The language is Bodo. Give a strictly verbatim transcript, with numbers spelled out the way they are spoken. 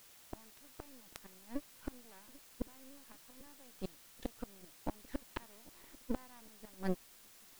अन्थोब बायनो थाङो होनब्ला बायनो हाथावना बायदि रोखोमनि अन्थोब आरो बारा मोजां मोन